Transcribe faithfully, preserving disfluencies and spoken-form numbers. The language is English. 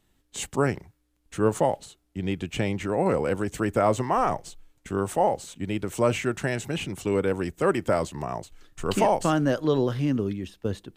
Spring. True or false? You need to change your oil every three thousand miles. True or false? You need to flush your transmission fluid every thirty thousand miles. True or Can't false? Find that little handle you're supposed to